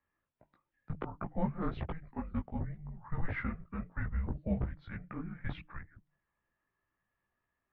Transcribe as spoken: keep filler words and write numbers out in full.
The protocol has been undergoing revision and review all its entire history.